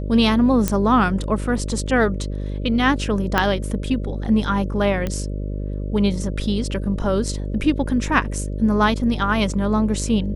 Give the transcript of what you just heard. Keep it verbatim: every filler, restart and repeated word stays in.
When the animal is alarmed or first disturbed, it naturally dilates the pupil and the eye glares. When it is appeased or composed, the pupil contracts and the light in the eye is no longer seen.